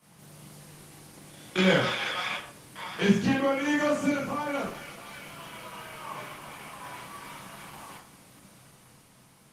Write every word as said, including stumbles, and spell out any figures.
Is Kimberly Eagles to the final?